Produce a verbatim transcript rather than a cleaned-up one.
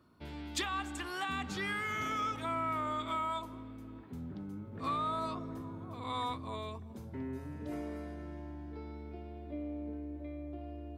just to let you know. Oh, oh, oh.